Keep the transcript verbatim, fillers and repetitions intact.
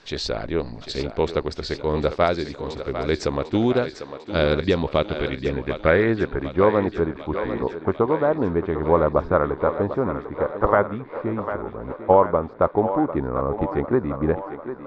necessario. Si è imposta questa seconda fase di consapevolezza matura, eh, l'abbiamo fatto per il bene del Paese, per i giovani, per il futuro. Questo governo invece che vuole abbassare l'età pensionistica tradisce i giovani. Orban sta con Putin, è una notizia incredibile,